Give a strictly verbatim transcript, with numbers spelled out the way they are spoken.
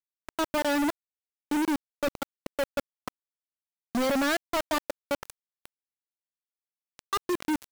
निर्माण